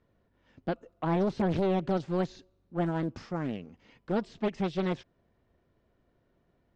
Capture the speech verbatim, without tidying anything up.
But I also hear God's voice when I'm praying. God speaks, as you know,